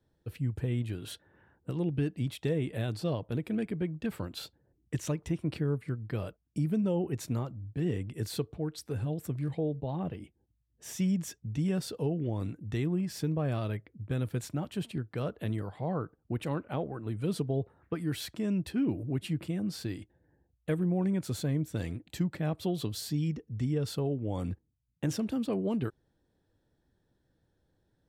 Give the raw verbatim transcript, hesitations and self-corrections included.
A few pages. A little bit each day adds up, and it can make a big difference. It's like taking care of your gut. Even though it's not big, it supports the health of your whole body. Seed's D S O one Daily Synbiotic benefits not just your gut and your heart, which aren't outwardly visible, but your skin too, which you can see. Every morning it's the same thing, two capsules of Seed D S O one, and sometimes I wonder,